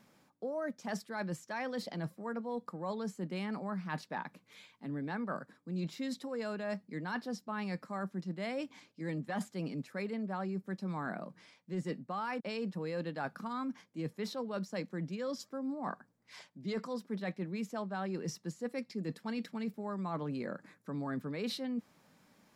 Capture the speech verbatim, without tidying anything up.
Or test drive a stylish and affordable Corolla sedan or hatchback. And remember, when you choose Toyota, you're not just buying a car for today, you're investing in trade-in value for tomorrow. Visit buy a toyota dot com, the official website for deals, for more. Vehicles projected resale value is specific to the twenty twenty-four model year. For more information,